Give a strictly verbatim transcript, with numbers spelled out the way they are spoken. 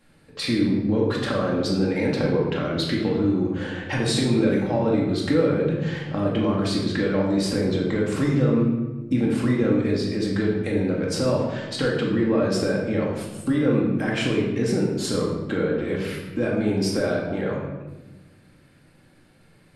to woke times and then anti-woke times, people who have assumed that equality was good, uh, democracy was good, all these things are good, freedom, even freedom is, is good in and of itself, start to realize that, you know, freedom actually isn't so good if that means that, you know,